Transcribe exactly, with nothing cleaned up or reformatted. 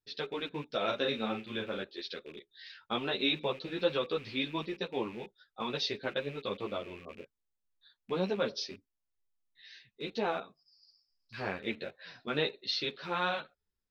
চেষ্টা করি খুব তাড়াতাড়ি গান তুলে ফেলার চেষ্টা করি। আমরা এই পদ্ধতিটা যত ধীর গতিতে করব, আমাদের শেখাটা কিন্তু তত দারুণ হবে। বোঝাতে পারছি? এটা হ্যাঁ, এটা মানে শেখা